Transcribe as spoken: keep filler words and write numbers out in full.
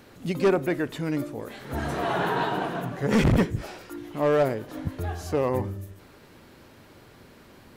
you get a bigger tuning fork. Okay? All right. So